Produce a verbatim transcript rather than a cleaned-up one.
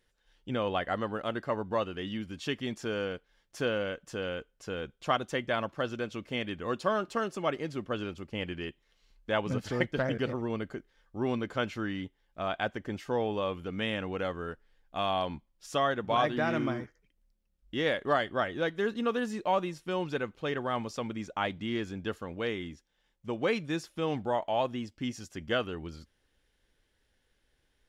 You know, like I remember in Undercover Brother, they used the chicken to to to to try to take down a presidential candidate or turn turn somebody into a presidential candidate that was That's effectively going to ruin the ruin the country uh, at the control of the man or whatever. Um, sorry to bother like Dynamite. you. Yeah, right, right. Like there's, you know, there's these, all these films that have played around with some of these ideas in different ways. The way this film brought all these pieces together was